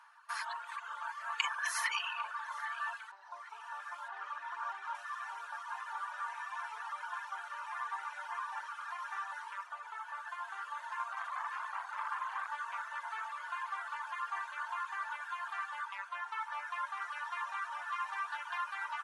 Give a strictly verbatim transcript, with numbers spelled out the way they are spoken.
in the sea.